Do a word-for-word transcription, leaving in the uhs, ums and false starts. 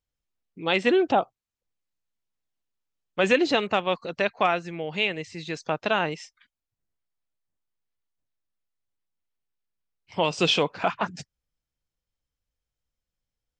Mas ele não tá. Mas ele já não tava até quase morrendo esses dias pra trás? Nossa, chocado.